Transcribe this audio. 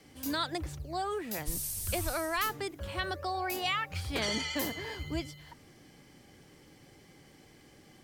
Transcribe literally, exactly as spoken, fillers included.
It's not an explosion. It's a rapid chemical reaction, which